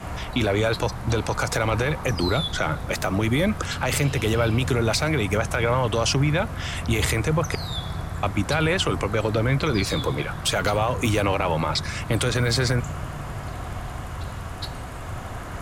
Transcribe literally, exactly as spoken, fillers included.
Y la vida del, pod- del podcaster amateur es dura, o sea, está muy bien. Hay gente que lleva el micro en la sangre y que va a estar grabando toda su vida, y hay gente pues que a vitales o el propio agotamiento le dicen, pues mira, se ha acabado y ya no grabo más. Entonces en ese sentido